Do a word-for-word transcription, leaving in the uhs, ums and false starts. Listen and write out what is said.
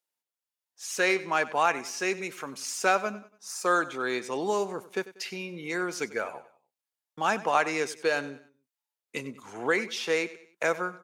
saved my body, saved me from seven surgeries a little over fifteen years ago. My body has been in great shape ever